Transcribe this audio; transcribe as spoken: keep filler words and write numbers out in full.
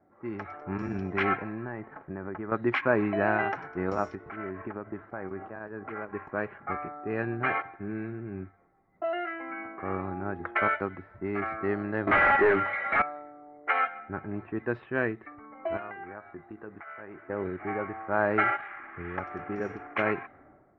Mm, day and night, never give up the fight. Yeah, they'll have to see us give up the fight. We can't just give up the fight. Okay, day and night. Mm. Corona just fucked up the system. Never still. Nothing treat us right. Now we have to beat up the fight. Yeah, we beat up the fight. We have to beat up the fight.